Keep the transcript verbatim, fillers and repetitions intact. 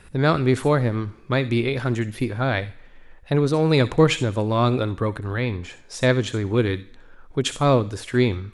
The mountain before him might be eight hundred feet high, and was only a portion of a long, unbroken range, savagely wooded, which followed the stream.